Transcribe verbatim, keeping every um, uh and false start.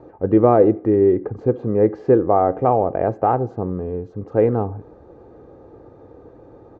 Og det var et, øh, et koncept, som jeg ikke selv var klar over, da jeg startede som, øh, som træner.